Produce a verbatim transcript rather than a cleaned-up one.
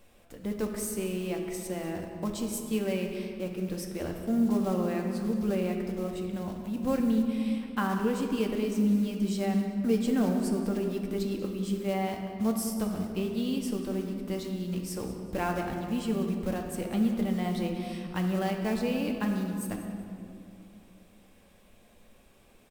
detoxy, jak se očistili, jak jim to skvěle fungovalo, jak zhubli, jak to bylo všechno výborný. A důležitý je tady zmínit, že většinou jsou to lidi, kteří o výživě moc z toho nevědí, jsou to lidi, kteří nejsou právě ani výživoví poradci, ani trenéři, ani lékaři, ani nic takového.